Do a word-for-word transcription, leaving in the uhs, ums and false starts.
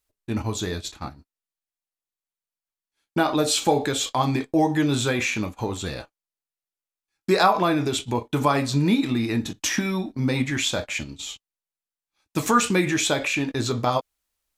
in Hosea's time. Now let's focus on the organization of Hosea. The outline of this book divides neatly into two major sections. The first major section is about